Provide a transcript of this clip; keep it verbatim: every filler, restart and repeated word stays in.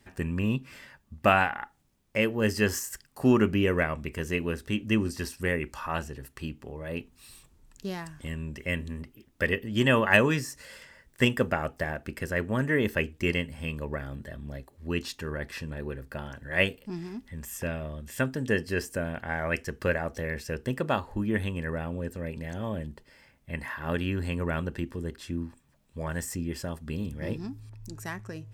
than me, but it was just cool to be around because it was it was just very positive people, right? Yeah. And and but it, you know, I always think about that because I wonder if I didn't hang around them, like which direction I would have gone, right? Mm-hmm. And so something to just uh, I like to put out there. So think about who you're hanging around with right now, and and how do you hang around the people that you want to see yourself being, right? Mm-hmm. Exactly.